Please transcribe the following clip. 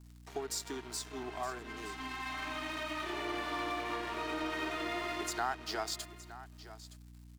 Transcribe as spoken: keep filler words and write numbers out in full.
towards students who are in need. It's not just, it's not just